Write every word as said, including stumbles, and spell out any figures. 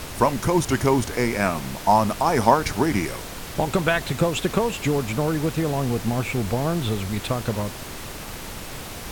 From Coast to Coast A M on iHeartRadio. Welcome back to Coast to Coast. George Noory with you along with Marshall Barnes as we talk about